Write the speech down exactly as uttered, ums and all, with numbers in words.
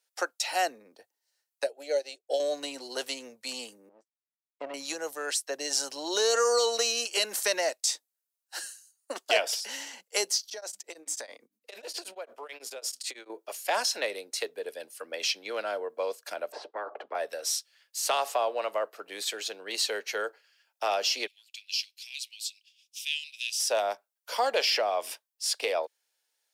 pretend that we are the only living being in a universe that is literally infinite. Like, yes. It's just insane. And this is what brings us to a fascinating tidbit of information. You and I were both kind of sparked by this. Safa, one of our producers and researcher, uh, she had worked on the show Cosmos and found this uh, Kardashev scale.